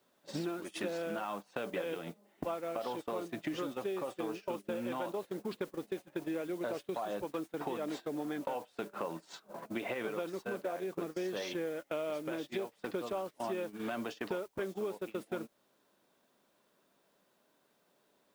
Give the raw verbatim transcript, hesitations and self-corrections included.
which is now Serbia doing. But also institutions of Kosovo should not aspire to put obstacles, behavior of Serbia, I could say, especially obstacles on membership of Kosovo.